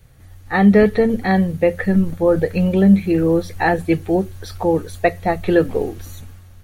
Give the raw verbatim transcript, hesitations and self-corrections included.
Anderton and Beckham were the England heroes as they both scored spectacular goals.